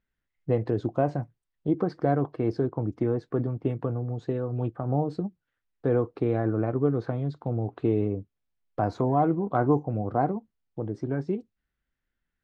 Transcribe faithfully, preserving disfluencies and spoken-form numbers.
dentro de su casa. Y pues claro que eso se convirtió después de un tiempo en un museo muy famoso, pero que a lo largo de los años como que pasó algo, algo como raro, por decirlo así,